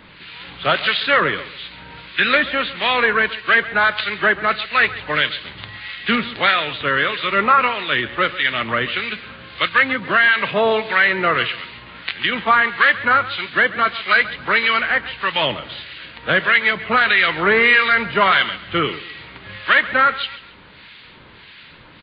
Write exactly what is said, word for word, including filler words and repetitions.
such as cereals. Delicious, malty-rich grape nuts and grape nuts flakes, for instance. Two swell cereals that are not only thrifty and unrationed, but bring you grand whole grain nourishment. And you'll find grape nuts and grape nuts flakes bring you an extra bonus. They bring you plenty of real enjoyment, too. Grape nuts